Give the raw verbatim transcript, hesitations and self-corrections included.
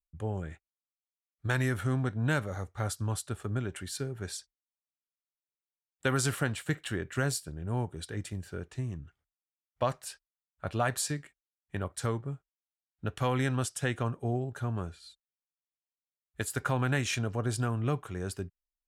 boy, many of whom would never have passed muster for military service. There was a French victory at Dresden in August eighteen thirteen, but at Leipzig in October, Napoleon must take on all comers. It's the culmination of what is known locally as the